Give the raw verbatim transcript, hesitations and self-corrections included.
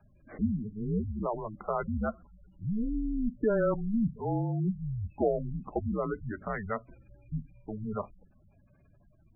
เราหลังคาดีนะแจมโอ้กองเขามีรายละเอียดให้นะตรงนี้นะ